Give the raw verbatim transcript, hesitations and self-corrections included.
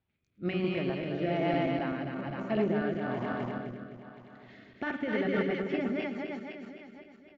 mentre la tragedia salirà. Parte della profezia